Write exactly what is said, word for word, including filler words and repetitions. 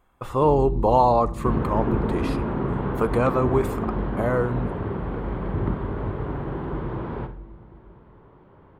Though barred from competition, together with Aaron